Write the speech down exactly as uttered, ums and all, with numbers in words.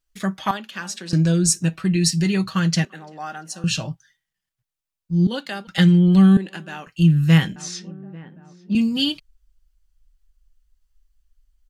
for podcasters and those that produce video content and a lot on social. Look up and learn about events. You need